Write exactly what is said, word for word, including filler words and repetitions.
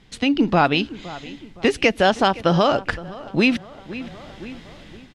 Thinking, Bobby, this gets us off the hook. We've, we've, we've